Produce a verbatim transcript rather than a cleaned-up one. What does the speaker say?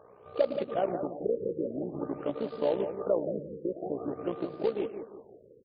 que abdicaram do protagonismo do canto solo para o uso do canto coletivo.